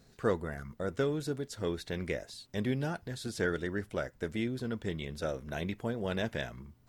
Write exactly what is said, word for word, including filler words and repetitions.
program are those of its host and guests and do not necessarily reflect the views and opinions of ninety point one F M